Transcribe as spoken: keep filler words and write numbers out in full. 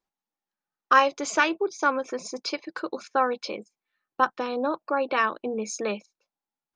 I have disabled some of the certificate authorities, but they are not greyed out in this list.